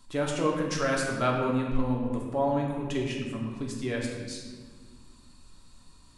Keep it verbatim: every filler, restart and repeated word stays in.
Jastrow contrasts the Babylonian poem with the following quotation from Ecclesiastes.